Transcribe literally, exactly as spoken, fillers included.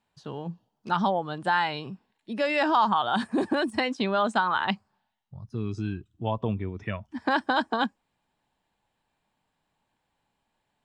书，然后我们在一个月后好了再请 Will 上来。哇，这个是挖洞给我跳。